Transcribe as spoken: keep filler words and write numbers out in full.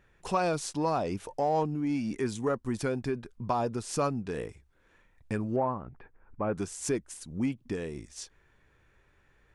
class life, ennui is represented by the Sunday and want by the six weekdays.